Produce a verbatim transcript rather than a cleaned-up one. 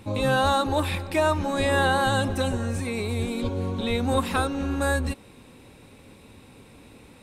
يا محكم يا تنزيل لمحمد.